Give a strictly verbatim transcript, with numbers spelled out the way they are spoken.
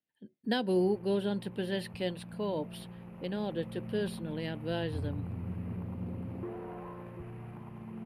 Nabu goes on to possess Ken's corpse in order to personally advise them.